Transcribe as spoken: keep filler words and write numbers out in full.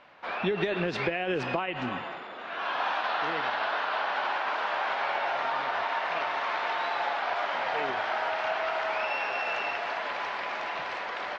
You're getting as bad as Biden.